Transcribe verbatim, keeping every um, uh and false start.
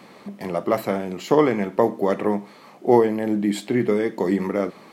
en la Plaza del Sol, en el Pau cuatro o en el distrito de Coimbra.